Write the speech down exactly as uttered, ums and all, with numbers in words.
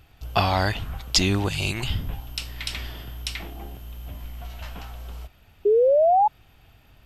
are doing